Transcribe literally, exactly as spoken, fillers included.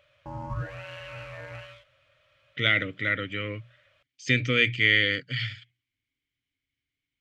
Claro, claro, yo siento de que